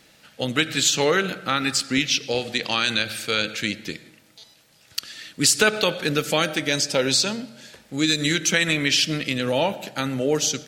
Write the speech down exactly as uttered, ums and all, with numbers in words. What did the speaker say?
on British soil and its breach of the I N F uh, Treaty. We stepped up in the fight against terrorism with a new training mission in Iraq and more support